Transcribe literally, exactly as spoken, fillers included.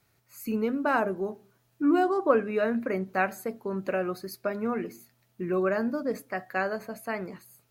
Sin embargo, luego volvió a enfrentarse contra los españoles, logrando destacadas hazañas.